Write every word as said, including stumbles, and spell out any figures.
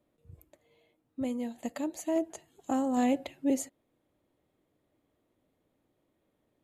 Many of the campsites are lined with